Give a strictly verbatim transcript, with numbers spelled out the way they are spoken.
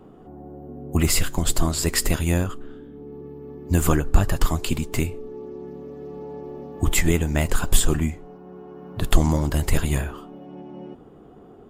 où les circonstances extérieures ne volent pas ta tranquillité, où tu es le maître absolu de ton monde intérieur.